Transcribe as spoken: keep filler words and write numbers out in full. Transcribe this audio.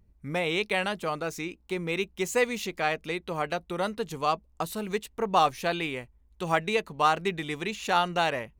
ਮੈਂ ਇਹ ਕਹਿਣਾ ਚਾਹੁੰਦਾ ਸੀ ਕਿ ਮੇਰੀ ਕਿਸੇ ਵੀ ਸ਼ਿਕਾਇਤ ਲਈ ਤੁਹਾਡਾ ਤੁਰੰਤ ਜਵਾਬ ਅਸਲ ਵਿੱਚ ਪ੍ਰਭਾਵਸ਼ਾਲੀ ਹੈ। ਤੁਹਾਡੀ ਅਖ਼ਬਾਰ ਦੀ ਡਿਲੀਵਰੀ ਸ਼ਾਨਦਾਰ ਹੈ।